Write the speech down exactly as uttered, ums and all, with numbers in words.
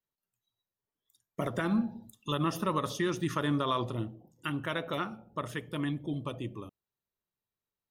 Per tant, la nostra versió és diferent de l'altra, encara que perfectament compatible.